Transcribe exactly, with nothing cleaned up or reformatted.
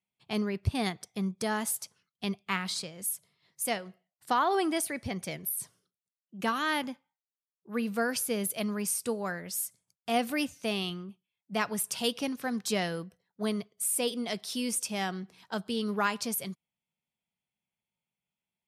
and repent in dust and ashes. So following this repentance, God reverses and restores everything that was taken from Job when Satan accused him of being righteous and